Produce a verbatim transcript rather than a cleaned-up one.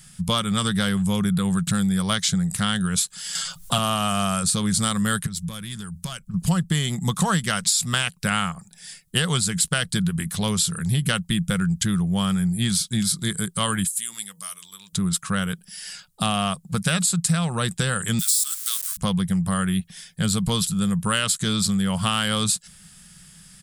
but another guy who voted to overturn the election in Congress. Uh, so he's not America's butt either. But the point being, McCrory got smacked down. It was expected to be closer, and he got beat better than two to one, and he's he's already fuming about it a little to his credit. Uh, but that's a tell right there in the Sun Belt Republican Party, as opposed to the Nebraskas and the Ohios.